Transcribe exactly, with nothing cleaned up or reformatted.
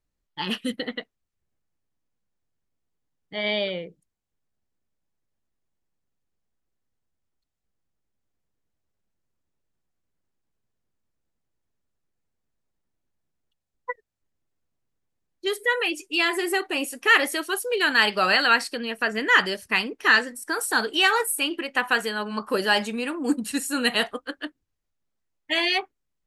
É, justamente. E às vezes eu penso, cara, se eu fosse milionária igual ela, eu acho que eu não ia fazer nada, eu ia ficar em casa descansando. E ela sempre tá fazendo alguma coisa, eu admiro muito isso nela. É,